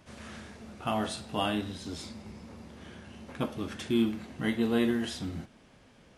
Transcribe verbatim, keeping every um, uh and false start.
Power supply. This is a couple of tube regulators and